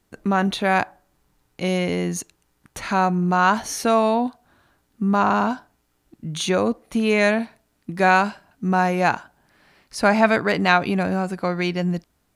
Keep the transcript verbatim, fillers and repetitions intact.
mantra is Tamaso Ma Jyotir Gamaya. So I have it written out. You know, you'll have to go read in the